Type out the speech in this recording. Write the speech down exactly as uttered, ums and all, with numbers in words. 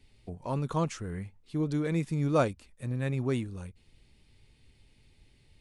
On the contrary, he will do anything you like and in any way you like.